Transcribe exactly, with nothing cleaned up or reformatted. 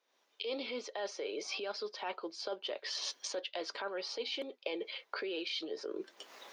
In his essays, he also tackled subjects such as conservation and creationism.